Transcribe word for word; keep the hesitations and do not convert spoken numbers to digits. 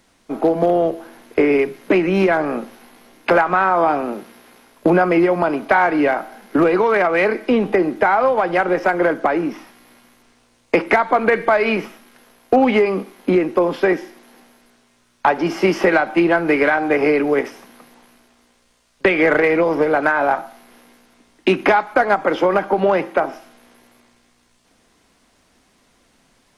cómo eh, pedían, clamaban una medida humanitaria luego de haber intentado bañar de sangre al país. Escapan del país, huyen y entonces allí sí se la tiran de grandes héroes, de guerreros de la nada, y captan a personas como estas